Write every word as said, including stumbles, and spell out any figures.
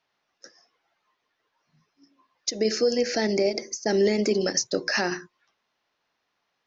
To be fully funded, some lending must occur.